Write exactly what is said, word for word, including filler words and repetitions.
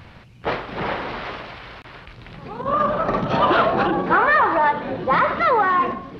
All right, that's the way.